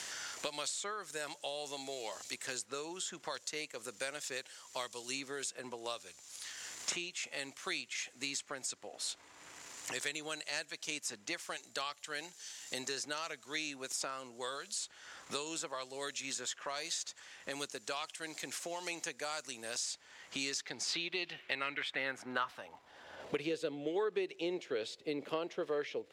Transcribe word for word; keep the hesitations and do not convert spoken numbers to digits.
but must serve them all the more, because those who partake of the benefit are believers and beloved. Teach and preach these principles. If anyone advocates a different doctrine and does not agree with sound words, those of our Lord Jesus Christ, and with the doctrine conforming to godliness, he is conceited and understands nothing. But he has a morbid interest in controversial